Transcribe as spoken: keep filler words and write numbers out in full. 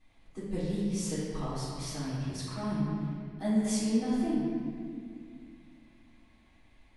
The police had passed beside his crime and had seen nothing.